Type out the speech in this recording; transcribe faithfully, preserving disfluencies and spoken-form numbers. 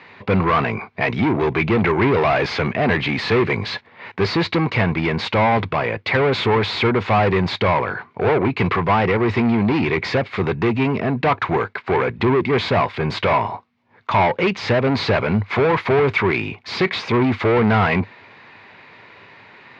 up and running, and you will begin to realize some energy savings. The system can be installed by a TerraSource certified installer, or we can provide everything you need except for the digging and ductwork for a do-it-yourself install. Call eight seven seven, four four three, six three four nine